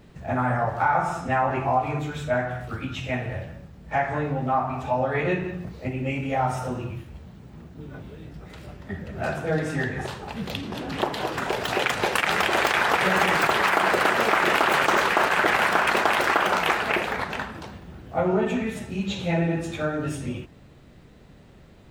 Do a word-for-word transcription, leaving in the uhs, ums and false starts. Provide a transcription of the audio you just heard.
And I will ask now the audience respect for each candidate. Heckling will not be tolerated, and you may be asked to leave. That's very serious. I will introduce each candidate's turn to speak.